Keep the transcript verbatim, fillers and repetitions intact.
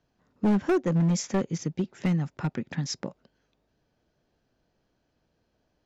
We have heard the Minister is a big fan of public transport.